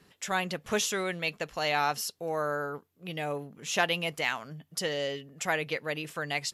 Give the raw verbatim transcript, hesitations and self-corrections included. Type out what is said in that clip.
trying to push through and make the playoffs or, you know, shutting it down to try to get ready for next